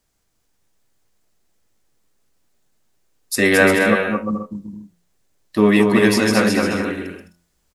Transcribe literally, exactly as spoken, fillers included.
Sí, claro. No, no, no, no. Estuvo bien curioso esa versión.